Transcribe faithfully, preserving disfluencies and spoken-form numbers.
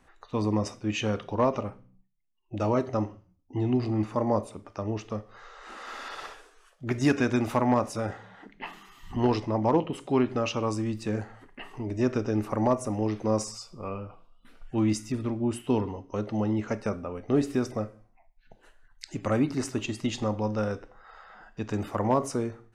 кто за нас отвечает, кураторы, давать нам ненужную информацию, потому что где-то эта информация может наоборот ускорить наше развитие, где-то эта информация может нас э, увести в другую сторону, поэтому они не хотят давать. Но, естественно, и правительство частично обладает этой информацией,